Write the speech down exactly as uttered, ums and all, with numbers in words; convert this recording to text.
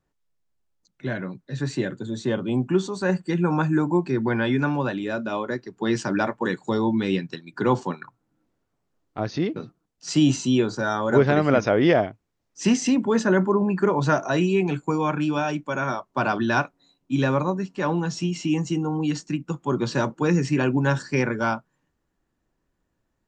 Claro, eso es cierto, eso es cierto. Incluso, ¿sabes qué es lo más loco? Que, bueno, hay una modalidad ahora que puedes hablar por el juego mediante el micrófono. ¿Ah, sí? Sí, sí, o sea, Uy, ahora, esa por no me la ejemplo. sabía. Sí, sí, puedes hablar por un micro, o sea, ahí en el juego arriba hay para, para hablar y la verdad es que aún así siguen siendo muy estrictos porque, o sea, puedes decir alguna jerga